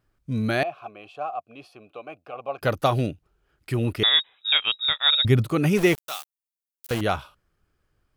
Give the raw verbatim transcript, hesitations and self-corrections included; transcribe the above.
मैं हमेशा अपनी सिमतों में गड़बड़ करता हूँ क्योंकि गिर्द को नहीं देखता। सयाह